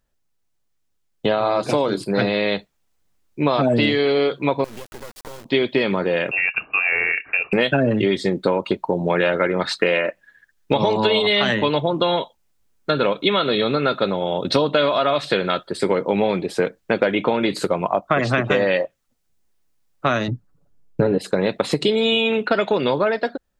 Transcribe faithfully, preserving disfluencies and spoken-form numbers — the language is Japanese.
いやー、そうですはい。ね。まあ、ってはい。いう、まあ、このっていうテーマで、ね、はい。友人と結構盛り上がりまして、まあ本当にああ、はね、こい。の本当、なんだろう、今の世の中の状態を表してるなってすごい思うんです。なんか離婚率とかもアッはい、プしてはい、はい。て、はい。なんですかね、やっぱ責任からこう逃れたくない